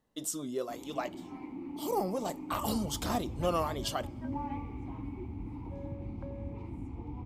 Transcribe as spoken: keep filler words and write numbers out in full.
it too. You're like, you're like, hold on, we're like, I almost got it. No, no, I need to try to.